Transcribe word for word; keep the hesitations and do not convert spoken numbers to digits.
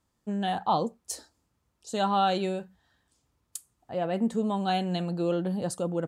allt. Så jag har ju, jag vet inte hur många N M-guld, jag skulle borde